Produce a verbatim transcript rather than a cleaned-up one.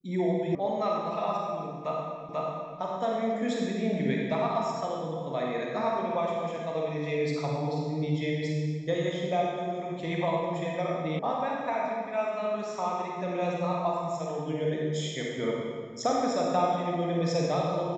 iyi olduğu, onlar daha az kalabalıkta, da, hatta mümkünse dediğim gibi daha az kalabalık olan yere, daha böyle baş başa kalabileceğimiz, kafamızı dinleyeceğimiz, ya yeşiller duyuyorum, keyif aldığım şeyler değil. Ama ben tercihim biraz daha böyle sadelikten, biraz daha az insan olduğu yöne çıkış yapıyorum. Sen mesela tercihini böyle mesela daha kalabalık